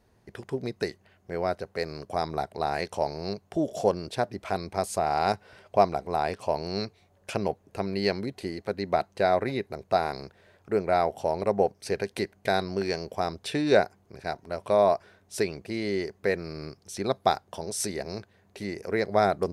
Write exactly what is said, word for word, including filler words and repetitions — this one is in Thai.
ทุกๆมิติไม่ว่าจะเป็นความหลากหลายของผู้คนชาติพันธุ์ภาษาความหลากหลายของขนบธรรมเนียมวิถีปฏิบัติจารีตต่างๆเรื่องราวของระบบเศรษฐกิจการเมืองความเชื่อนะครับแล้วก็สิ่งที่เป็นศิลปะของเสียงที่เรียกว่าดน